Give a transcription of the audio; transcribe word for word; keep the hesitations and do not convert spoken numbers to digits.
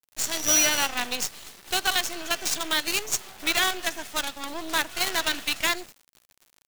Sant Julià de Ramis. Tota la gent, nosaltres som a dins, miràvem des de fora com amb un martell, anaven picant